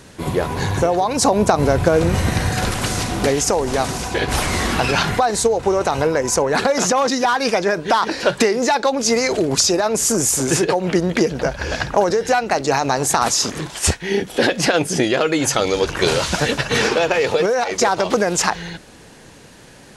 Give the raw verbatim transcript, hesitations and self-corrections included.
一样。这王宠长得跟雷兽一样，不然说我部都长跟雷兽一样，一直上去压力感觉很大，点一下攻击力五，血量四十，是工兵变的。我觉得这样感觉还蛮煞气的。那这样子你要立场怎么隔啊？那他也会。假的不能踩。